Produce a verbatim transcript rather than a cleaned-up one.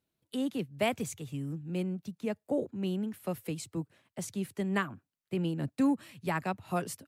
ikke, hvad det skal hedde, men de giver god mening for Facebook at skifte navn. Det mener du, Jakob Holst